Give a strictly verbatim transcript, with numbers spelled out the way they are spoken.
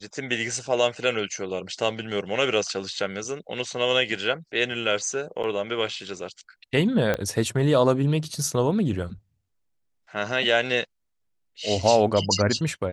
Ritim bilgisi falan filan ölçüyorlarmış. Tam bilmiyorum. Ona biraz çalışacağım yazın. Onun sınavına gireceğim. Beğenirlerse oradan bir başlayacağız artık. Şey mi? Seçmeliği alabilmek için sınava mı giriyorsun? Haha, yani Oha, hiç o ga- hiç hiç garipmiş baya.